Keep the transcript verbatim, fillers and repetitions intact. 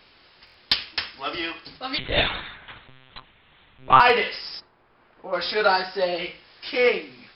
Love you. Love you. Yeah. Midas. Or should I say, King.